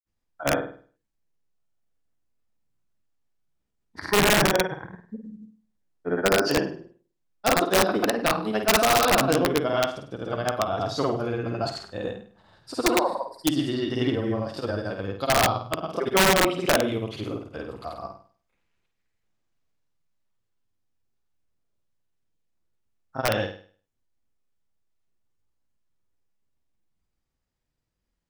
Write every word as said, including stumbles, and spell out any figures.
はい。確かに。あと、やっぱり何かみんながさらな能力がある人っていうのがやっぱ重宝されるらしくて、その一時できるような人であったりとか、あと、領域的な利用の人だったりとか、はい。